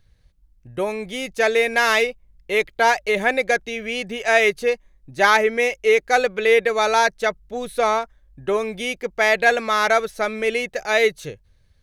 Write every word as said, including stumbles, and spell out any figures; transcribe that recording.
डोङ्गी चलेनाइ एक टा एहन गतिविधि अछि जाहिमे एकल ब्लेडवला चप्पूसँ डोङ्गीक पैडल मारब सम्मिलित अछि।